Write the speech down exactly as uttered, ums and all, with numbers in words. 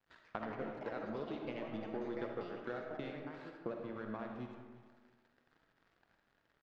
I'm your host, Adam Wilby, and before we jump over to DraftKings, let me remind you